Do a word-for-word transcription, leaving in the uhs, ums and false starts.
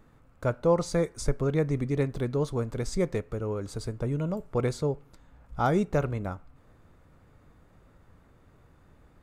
catorce se podría dividir entre dos o entre siete, pero el sesenta y uno no, por eso ahí termina.